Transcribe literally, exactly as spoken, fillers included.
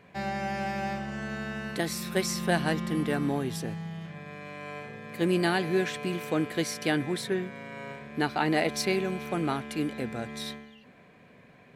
Das Fressverhalten der Mäuse. Kriminalhörspiel von Christian Hussel nach einer Erzählung von Martin Ebert.